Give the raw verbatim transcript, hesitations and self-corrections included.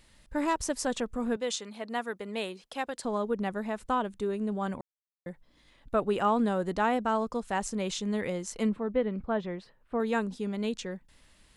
Perhaps if such a prohibition had never been made, Capitola would never have thought of doing the one or the other. But we all know the diabolical fascination there is in forbidden pleasures for young human nature.